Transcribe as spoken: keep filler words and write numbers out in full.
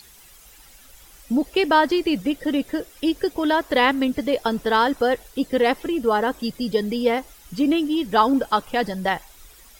मुक्केबाजी दी दिक्ख रिक्ख इक कोला त्रै मिंट दे अंतराल पर इक रेफरी द्वारा कीती जंदी ऐ जि'नें गी 'राउंड' आखेआ जंदा ऐ।